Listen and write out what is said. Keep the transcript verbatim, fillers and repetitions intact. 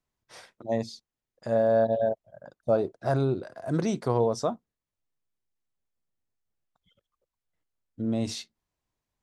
ماشي. آه طيب، هل أمريكا هو صح؟ ماشي.